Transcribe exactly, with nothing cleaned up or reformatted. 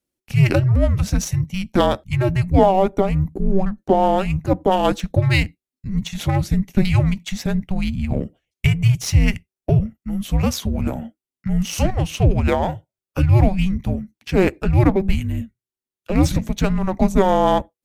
che al mondo si è sentita inadeguata, in colpa, incapace, come mi ci sono sentita io, mi ci sento io, e dice: oh, non sono la sola, non sono sola? Allora ho vinto, cioè allora va bene, allora sto facendo una cosa